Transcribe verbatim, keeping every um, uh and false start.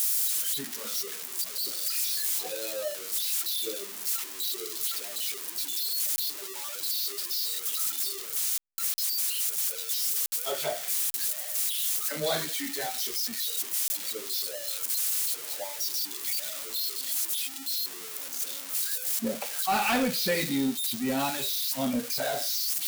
too frustrated with myself. Yeah, it's, um, it was a downstroke. It's all wise, so it's uh, okay. And why did you downshift CISO? Because uh, the quantity of cows that we could choose to went down. Yeah, I, I would say to you, to be honest, on a test,